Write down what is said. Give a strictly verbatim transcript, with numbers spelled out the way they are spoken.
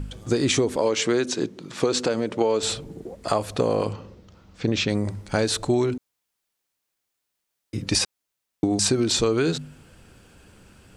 The issue of Auschwitz, it, first time it was after finishing high school. He decided to do civil service.